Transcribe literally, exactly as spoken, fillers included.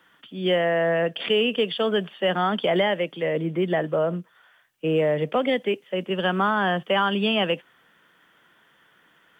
puis euh, créer quelque chose de différent qui allait avec le, l'idée de l'album. Et euh, j'ai pas regretté. Ça a été vraiment... Euh, c'était en lien avec...